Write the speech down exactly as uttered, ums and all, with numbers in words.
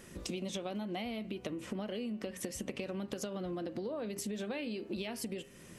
Він живе на небі, там в хмаринках, це все таке романтизовано в мене було, він собі живе, і я собі